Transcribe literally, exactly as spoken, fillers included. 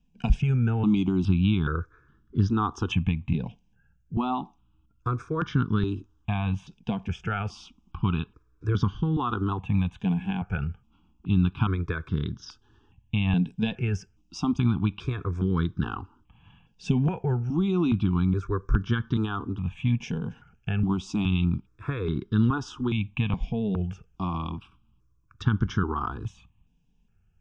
a few millimeters a year is not such a big deal. Well, unfortunately, as Doctor Strauss put it, there's a whole lot of melting that's going to happen in the coming decades, and that is something that we can't avoid now. So what we're really doing is we're projecting out into the future, and we're saying, hey, unless we get a hold of temperature rise,